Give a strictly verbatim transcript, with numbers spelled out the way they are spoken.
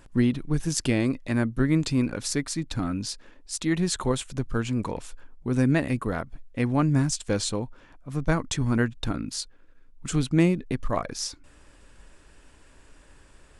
Reid, with his gang and a brigantine of sixty tons, steered his course for the Persian Gulf, where they met a grab, a one-mast vessel of about two hundred tons, which was made a prize.